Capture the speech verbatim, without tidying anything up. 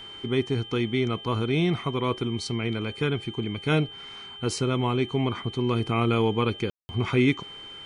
في بيته الطيبين الطاهرين. حضرات المستمعين الأكارم في كل مكان، السلام عليكم ورحمة الله تعالى وبركاته. نحييكم